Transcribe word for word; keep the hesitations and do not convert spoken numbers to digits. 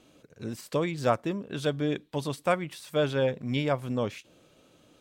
stoi za tym, żeby pozostawić w sferze niejawności